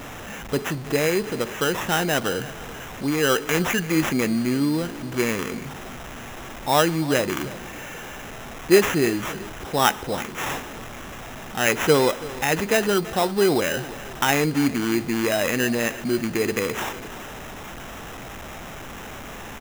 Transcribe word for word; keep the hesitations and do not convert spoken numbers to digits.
But today, for the first time ever, we are introducing a new game. Are you ready? This is Plot Points. Alright, so as you guys are probably aware, I M D B, the uh, Internet Movie Database,